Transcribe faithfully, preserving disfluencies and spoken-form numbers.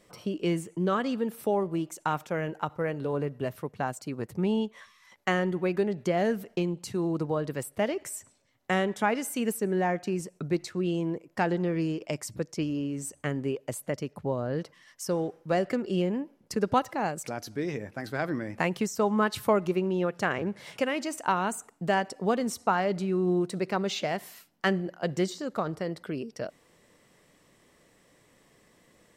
He is not even four weeks after an upper and lower lid blepharoplasty with me. And we're going to delve into the world of aesthetics and try to see the similarities between culinary expertise and the aesthetic world. So welcome, Ian, to the podcast. Glad to be here. Thanks for having me. Thank you so much for giving me your time. Can I just ask that what inspired you to become a chef and a digital content creator?